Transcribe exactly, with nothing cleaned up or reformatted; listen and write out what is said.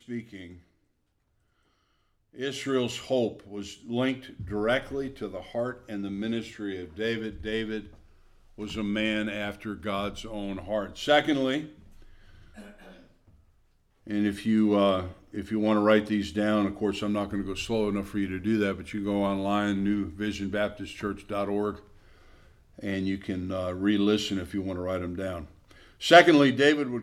speaking, Israel's hope was linked directly to the heart and the ministry of David. David was a man after God's own heart. Secondly, and if you uh, if you want to write these down, of course, I'm not going to go slow enough for you to do that, but you go online, new vision baptist church dot org, and you can uh, re-listen if you want to write them down. Secondly, David would